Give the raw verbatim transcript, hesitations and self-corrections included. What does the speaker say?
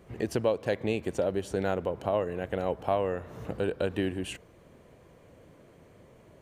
It's about technique. It's obviously not about power. You're not going to outpower a, a dude who's